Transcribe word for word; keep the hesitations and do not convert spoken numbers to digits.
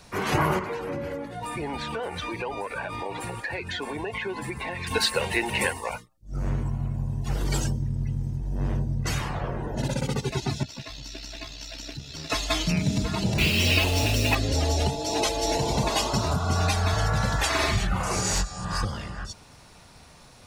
In stunts, we don't want to have multiple takes, so we make sure that we catch the stunt in camera.